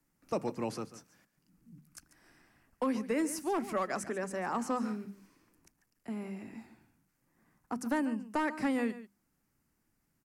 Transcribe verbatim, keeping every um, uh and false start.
på ett bra sätt? Oj, det är en svår fråga skulle jag säga. Alltså, eh, att vänta kan ju